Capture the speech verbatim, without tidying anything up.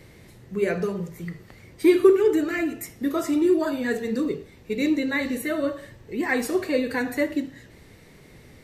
We are done with you. He could not deny it because he knew what he has been doing. He didn't deny it. He said, well, yeah, it's okay. You can take it.